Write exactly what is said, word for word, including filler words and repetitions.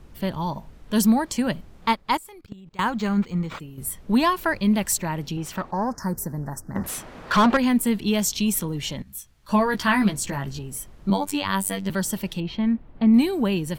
fit all. There's more to it. At S and P Dow Jones Indices, we offer index strategies for all types of investments, comprehensive E S G solutions, core retirement strategies, multi-asset diversification, and new ways of